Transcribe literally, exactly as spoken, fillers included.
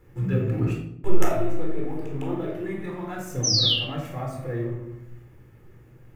depois. Vou usar aqui essa pergunta que manda aqui na interrogação, para ficar mais fácil para eu